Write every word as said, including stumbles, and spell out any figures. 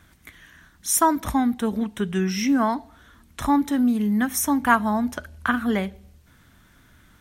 cent trente route de Juan, trente mille neuf cent quarante Arlay